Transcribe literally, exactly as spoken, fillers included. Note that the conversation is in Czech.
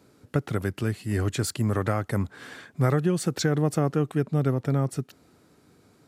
Petr Wittlich je jihočeským rodákem. Narodil se dvacátého třetího května devatenáct set